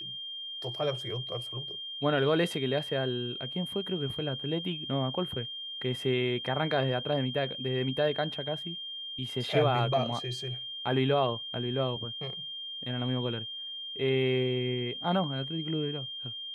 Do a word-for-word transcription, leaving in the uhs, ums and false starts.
Total, absoluto, absoluto. Bueno, el gol ese que le hace al... ¿A quién fue? Creo que fue el Athletic. No, ¿a cuál fue? Que se que arranca desde atrás de mitad de, desde mitad de cancha casi y se Sí, al lleva Bilbao, como a- sí, sí. al Bilbao, al Bilbao pues. Mm. Eran los mismos colores. Eh... Ah, no, el Athletic Club de Bilbao.